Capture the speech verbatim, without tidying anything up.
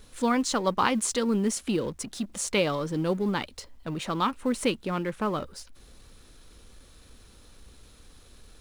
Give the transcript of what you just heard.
Florence shall abide still in this field to keep the stale as a noble knight, and we shall not forsake yonder fellows.